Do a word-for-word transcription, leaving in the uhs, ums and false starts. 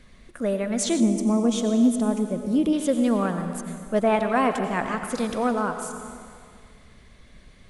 Later, Mister Dinsmore was showing his daughter the beauties of New Orleans, where they had arrived without accident or loss.